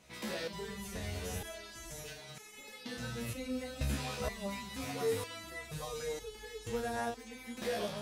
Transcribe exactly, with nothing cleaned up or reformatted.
What happened if you get